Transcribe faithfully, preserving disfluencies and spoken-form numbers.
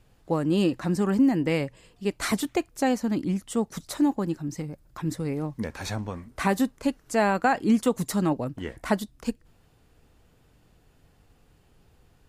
원이 감소를 했는데 이게 다주택자에서는 일조 구천억 원이 감소, 감소해요. 네, 다시 한번. 다주택자가 일조 구천억 원. 예. 다주택